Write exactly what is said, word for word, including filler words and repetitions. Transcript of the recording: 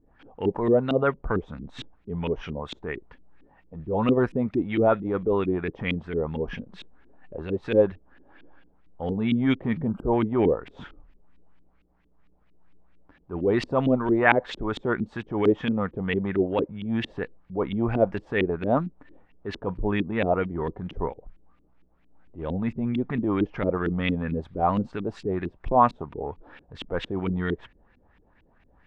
over another person's emotional state. And don't ever think that you have the ability to change their emotions. As I said, only you can control yours. The way someone reacts to a certain situation, or to maybe to what you say, what you have to say to them, is completely out of your control. The only thing you can do is try to remain in as balanced of a state as possible, especially when you're